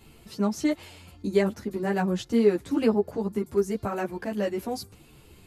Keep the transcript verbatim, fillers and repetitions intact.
financier. Hier, le tribunal a rejeté tous les recours déposés par l'avocat de la défense